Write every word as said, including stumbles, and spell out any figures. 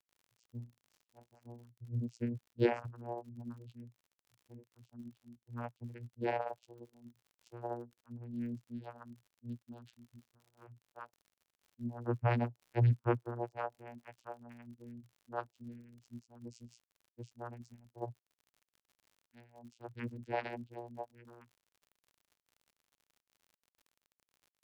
Never find out any purple without doing extra land green, not communication services, just one example. And so there's a dead end zone that we were